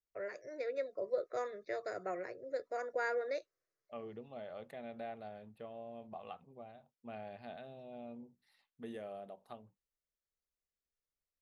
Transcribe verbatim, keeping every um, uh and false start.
Bảo lãnh nếu như mà có vợ con cho cả bảo lãnh vợ con qua luôn đấy. Ừ đúng rồi, ở Canada là cho bảo lãnh qua mà hả, bây giờ độc thân.